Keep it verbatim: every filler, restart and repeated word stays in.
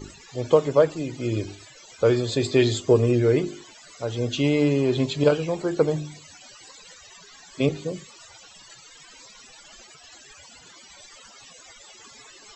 Um toque vai que, que talvez você esteja disponível aí. A gente, a gente viaja junto aí também. Sim, sim.